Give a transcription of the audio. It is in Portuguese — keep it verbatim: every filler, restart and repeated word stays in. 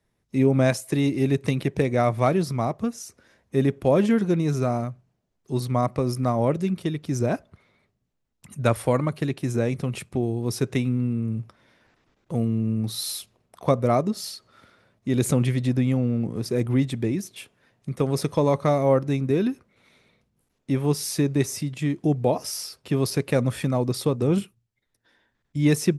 E o mestre, ele tem que pegar vários mapas, ele pode organizar os mapas na ordem que ele quiser, da forma que ele quiser. Então, tipo, você tem uns quadrados e eles são divididos em um... É grid-based. Então você coloca a ordem dele e você decide o boss que você quer no final da sua dungeon. E esse